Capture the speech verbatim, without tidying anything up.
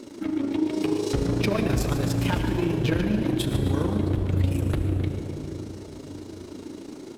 Join us on this captivating journey into the world of healing.